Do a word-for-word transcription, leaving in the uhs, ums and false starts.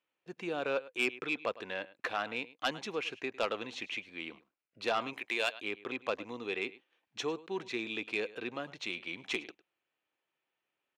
രണ്ടായിരത്തിയാറ് ഏപ്രിൽ പത്തിന് ഖാനെ അഞ്ചു വർഷത്തെ തടവിന് ശിക്ഷിക്കുകയും ജാമ്യം കിട്ടിയ ഏപ്രിൽ പതിമൂന്ന് വരെ ജോധ്പൂർ ജയിലിലേക്ക് റിമാൻഡ് ചെയ്യുകയും ചെയ്തു.